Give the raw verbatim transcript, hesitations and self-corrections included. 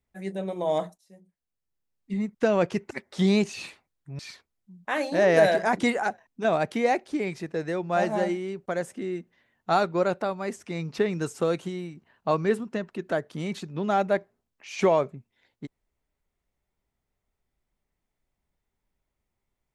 a vida no norte? Então, aqui tá quente. É, aqui, Ainda? aqui, a- não, aqui é quente, entendeu? Mas Aham. aí parece que agora tá mais quente ainda. Só que ao mesmo tempo que tá quente, do nada chove.